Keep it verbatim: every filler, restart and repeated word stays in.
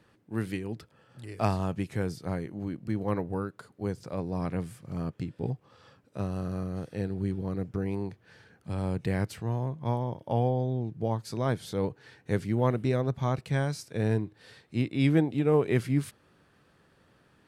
revealed. Yes. Uh, because I we, we want to work with a lot of uh, people, uh, and we want to bring uh, dads from all, all all walks of life. So if you want to be on the podcast, and e- even you know if you